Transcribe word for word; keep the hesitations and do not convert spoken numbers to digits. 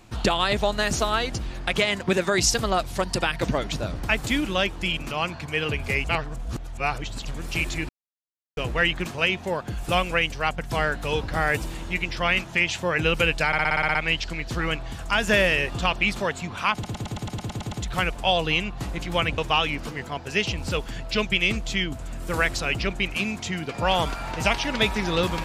dive on their side, again with a very similar front-to-back approach though. I do like the non-committal engagement, G two, where you can play for long-range rapid-fire gold cards. You can try and fish for a little bit of damage coming through, and as a top esports, you have to kind of all in if you want to go value from your composition. So jumping into the Rek'Sai, jumping into the Braum is actually going to make things a little bit